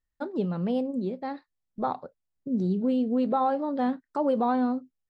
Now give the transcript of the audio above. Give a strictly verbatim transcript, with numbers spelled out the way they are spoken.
Nhóm gì mà men gì đó ta? Bo, gì We We Boy phải không ta? Có We Boy không?